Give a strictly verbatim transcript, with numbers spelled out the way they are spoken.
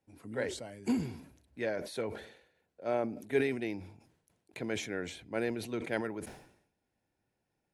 from Great. Your side. Yeah, so um, good evening, Commissioners. My name is Luke Cameron with